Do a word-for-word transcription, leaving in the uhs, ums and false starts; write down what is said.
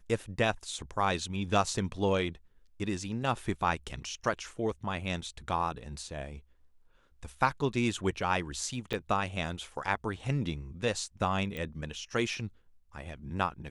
If death surprise me thus employed, it is enough if I can stretch forth my hands to God and say, The faculties which I received at thy hands for apprehending this thine administration I have not neglected.